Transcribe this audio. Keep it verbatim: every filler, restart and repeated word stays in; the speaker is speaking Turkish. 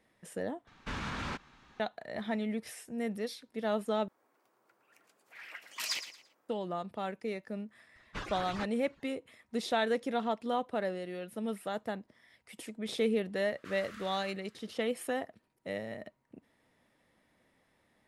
Mesela. Ya, eee, hani, lüks nedir? Biraz daha olan, parka yakın falan. Hani, hep bir dışarıdaki rahatlığa para veriyoruz ama zaten küçük bir şehirde ve doğayla iç içeyse, eee